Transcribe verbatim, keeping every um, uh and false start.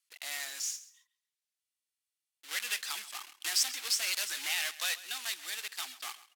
as where did it come from? Now, some people say it doesn't matter, but no, like, where did it come from?